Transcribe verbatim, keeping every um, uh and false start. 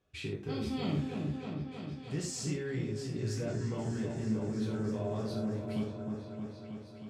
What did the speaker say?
Appreciate those. Mm-hmm. This series is that moment in The Wizard of Oz when people